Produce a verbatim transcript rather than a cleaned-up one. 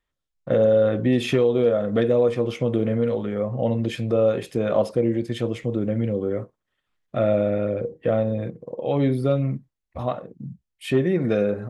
Ee, bir şey oluyor yani, bedava çalışma dönemin oluyor. Onun dışında işte asgari ücreti çalışma dönemin oluyor. Ee, Yani o yüzden ha- şey değil de